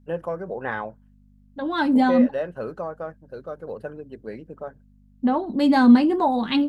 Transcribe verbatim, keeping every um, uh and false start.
Nên coi cái bộ nào? Đúng rồi, Ok, giờ để em thử coi coi thử coi cái bộ Thanh Linh Diệp Vĩ thử coi. đúng, bây giờ mấy cái bộ anh